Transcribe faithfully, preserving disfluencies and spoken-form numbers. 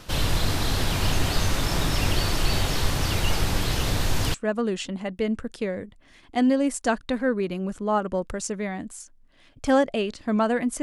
Revolution had been procured, and Lily stuck to her reading with laudable perseverance, till at eight her mother insisted